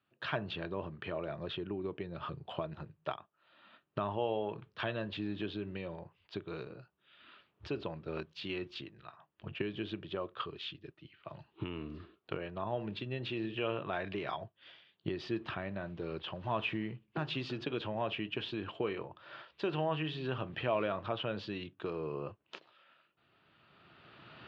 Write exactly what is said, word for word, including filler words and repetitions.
看起来都很漂亮，而且路都变得很宽很大。然后台南其实就是没有这个这种的街景啦，我觉得就是比较可惜的地方。嗯，对。然后我们今天其实就要来聊，也是台南的重划区。那其实这个重划区就是会有，这个重划区其实很漂亮，它算是一个